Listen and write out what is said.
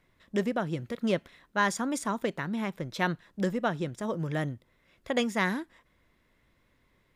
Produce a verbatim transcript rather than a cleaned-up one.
đối với bảo hiểm thất nghiệp và sáu mươi sáu phẩy tám mươi hai phần trăm đối với bảo hiểm xã hội một lần. Theo đánh giá,